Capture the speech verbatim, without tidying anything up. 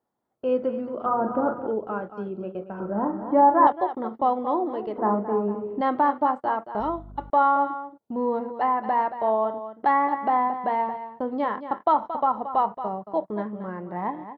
A W R dot org ไม่เกี่ยวกับยาระปกหนังฟองน้องไม่เกี่ยวกับนำบ้าภาษาต่ออปอมัวแบแบปอนแบแบแบสัญญาอปออปออปอก็กุกนังมันละ